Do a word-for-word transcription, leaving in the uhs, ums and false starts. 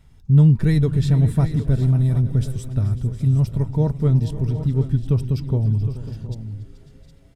Non credo che siamo fatti per rimanere in questo stato. Il nostro corpo è un dispositivo piuttosto scomodo.